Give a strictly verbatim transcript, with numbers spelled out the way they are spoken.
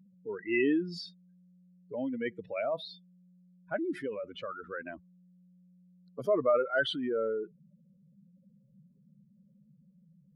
or is going to make the playoffs. How do you feel about the Chargers right now? I thought about it. Actually, uh,